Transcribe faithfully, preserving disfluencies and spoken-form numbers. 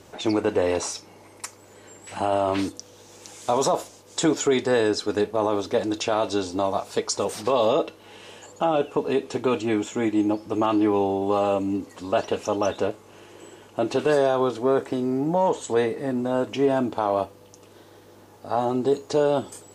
Action with the Deus. Um, I was off two or three days with it while I was getting the chargers and all that fixed up, but I put it to good use reading up the manual um, letter for letter, and today I was working mostly in uh, G M power, and it uh,